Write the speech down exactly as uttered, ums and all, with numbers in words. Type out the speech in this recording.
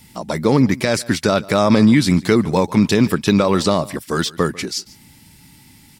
by going to Caskers dot com and using code welcome ten for ten dollars off your first purchase.